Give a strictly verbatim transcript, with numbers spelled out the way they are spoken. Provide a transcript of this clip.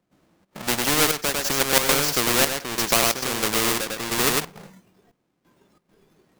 Did you expect Singaporeans to react to this faster in the way that they did?